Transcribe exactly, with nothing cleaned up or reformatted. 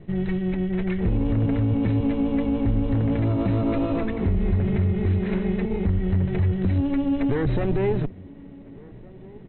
There are some days